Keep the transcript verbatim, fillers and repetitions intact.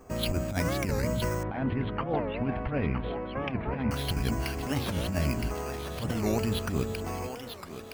with thanksgiving, and his courts with praise. Give thanks to him, bless his name, for the Lord is good.